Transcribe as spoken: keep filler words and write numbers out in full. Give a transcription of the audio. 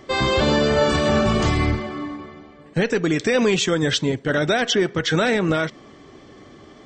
Гэта былі тэмы сённяшняй перадачы. Пачынаем наш